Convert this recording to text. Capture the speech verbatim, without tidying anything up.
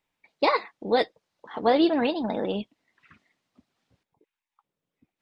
Yeah, what what have you been reading lately?